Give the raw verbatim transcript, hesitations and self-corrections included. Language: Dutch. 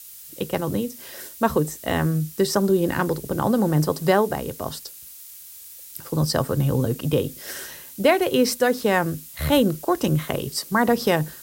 Ik ken dat niet. Maar goed, um, dus dan doe je een aanbod op een ander moment wat wel bij je past. Ik vond dat zelf een heel leuk idee. Derde is dat je geen korting geeft, maar dat je